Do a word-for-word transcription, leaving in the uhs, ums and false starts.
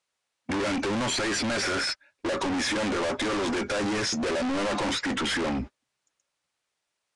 Durante unos seis meses, la comisión debatió los detalles de la nueva Constitución.